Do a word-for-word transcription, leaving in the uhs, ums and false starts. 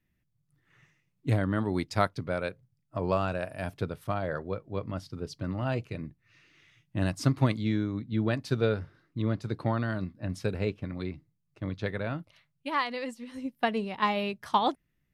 Yeah, I remember we talked about it a lot after the fire. What what must have this been like? And and at some point you you went to the you went to the corner and, and said, hey, can we can we check it out? Yeah, and it was really funny. I called